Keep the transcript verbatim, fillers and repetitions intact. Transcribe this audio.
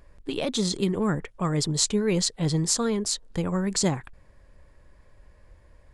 The edges in art are as mysterious as in science they are exact.